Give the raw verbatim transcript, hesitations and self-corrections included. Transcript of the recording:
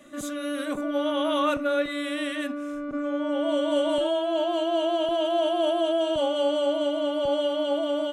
是欢乐音容。